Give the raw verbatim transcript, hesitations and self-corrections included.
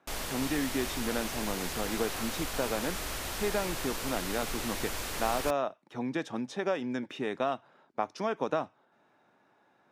경제 위기에 직면한 상황에서 이걸 잠시 있다가는 해당 기업뿐 아니라 조선업계, 나아가 경제 전체가 입는 피해가 막중할 거다.